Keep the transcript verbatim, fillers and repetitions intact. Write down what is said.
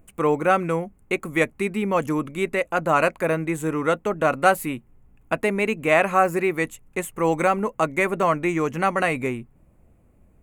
Programme ਨੂੰ ਇੱਕ ਵਿਅਕਤੀ ਦੀ ਮੌਜੂਦਗੀ 'ਤੇ ਅਧਾਰਤ ਕਰਨ ਦੀ ਜ਼ਰੂਰਤ ਤੋਂ ਡਰਦਾ ਸੀ ਅਤੇ ਮੇਰੀ ਗੈਰ ਹਾਜ਼ਰੀ ਵਿੱਚ ਇਸ ਪ੍ਰੋਗਰਾਮ ਨੂੰ ਅੱਗੇ ਵਧਾਉਣ ਦੀ ਯੋਜਨਾ ਬਣਾਈ ਗਈ।